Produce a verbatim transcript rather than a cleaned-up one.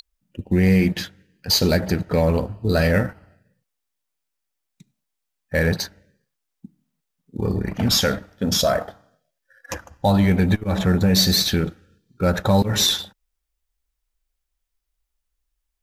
to create a selective color layer. Edit. We'll insert inside. All you're gonna do after this is to go to colors,